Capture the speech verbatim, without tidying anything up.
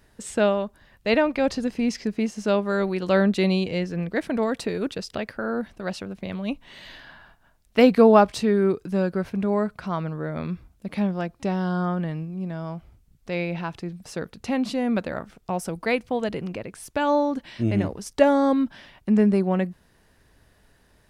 So they don't go to the feast because the feast is over. We learn Ginny is in Gryffindor too, just like her, the rest of the family. They go up to the Gryffindor common room. They're kind of like down and, you know, they have to serve detention, but they're also grateful they didn't get expelled. Mm-hmm. They know it was dumb. And then they want to